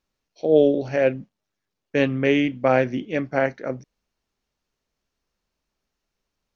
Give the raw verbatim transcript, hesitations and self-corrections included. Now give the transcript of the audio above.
hole had been made by the impact of